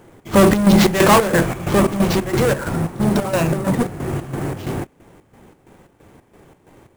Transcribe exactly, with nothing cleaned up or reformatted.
和比你级别高的人和比你级别低的人，你都要有这个问题。